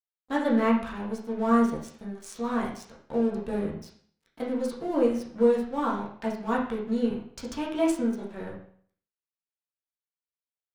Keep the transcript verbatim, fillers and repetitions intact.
Mother Magpie was the wisest and the slyest of all the birds, and it was always worthwhile, as Whitebird knew, to take lessons of her.